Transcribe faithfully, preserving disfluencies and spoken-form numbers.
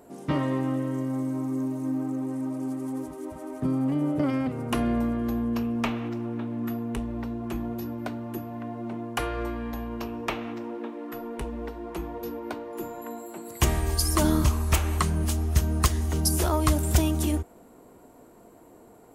So, so you think you